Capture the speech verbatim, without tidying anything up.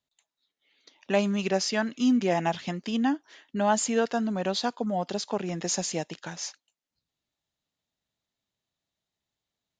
La inmigración india en Argentina no ha sido tan numerosa como otras corrientes asiáticas.